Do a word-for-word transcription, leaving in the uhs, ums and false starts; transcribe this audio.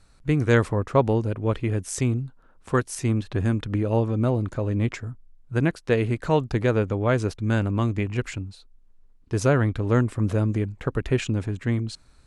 Being therefore troubled at what he had seen, for it seemed to him to be all of a melancholy nature, the next day he called together the wisest men among the Egyptians, desiring to learn from them the interpretation of his dreams.